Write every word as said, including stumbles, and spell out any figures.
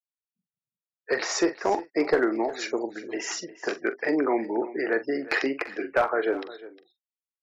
Elle s'étend également sur les sites de Ngambo et la vieille crique de Darajani.